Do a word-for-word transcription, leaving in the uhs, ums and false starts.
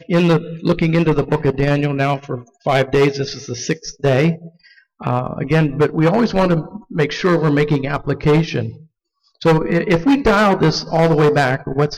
in the looking into the book of Daniel now for five days. This is the sixth day. Uh, again, but we always want to make sure we're making application. So if we dial this all the way back, what's